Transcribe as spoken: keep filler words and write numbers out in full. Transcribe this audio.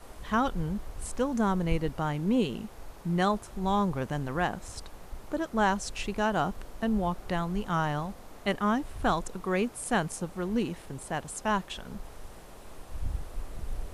Houghton, still dominated by me, knelt longer than the rest, but at last she got up and walked down the aisle, and I felt a great sense of relief and satisfaction.